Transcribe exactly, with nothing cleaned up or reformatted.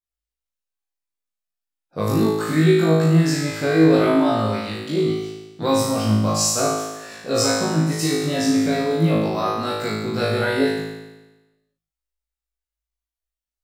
Внук великого князя Михаила Романова Евгений, возможно, бастард, законных детей у князя Михаила не было, однако куда вероятнее.